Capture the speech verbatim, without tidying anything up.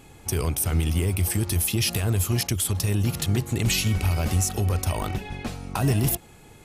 und familiär geführte vier Sterne Frühstückshotel liegt mitten im Skiparadies Obertauern. Alle Lifte